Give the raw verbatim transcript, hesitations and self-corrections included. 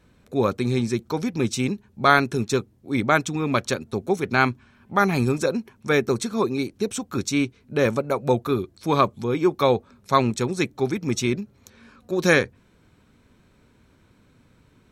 của tình hình dịch covid mười chín, Ban Thường trực Ủy ban Trung ương Mặt trận Tổ quốc Việt Nam ban hành hướng dẫn về tổ chức hội nghị tiếp xúc cử tri để vận động bầu cử phù hợp với yêu cầu phòng chống dịch covid mười chín. Cụ thể,